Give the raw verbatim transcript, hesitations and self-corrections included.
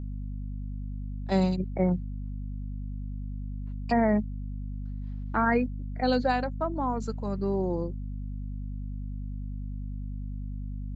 É, é. É. Aí ela já era famosa quando